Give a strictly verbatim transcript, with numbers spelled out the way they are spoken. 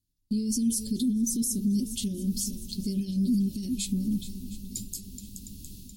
Users could also submit jobs to the RAM in batch mode.